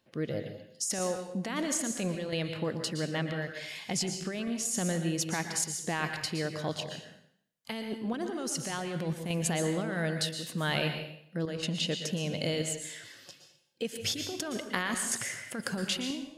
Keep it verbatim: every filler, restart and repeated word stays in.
rooted. So that is something really important to remember as you bring some of these practices back to your culture. And one of the most valuable things I learned with my relationship team is if people don't ask for coaching,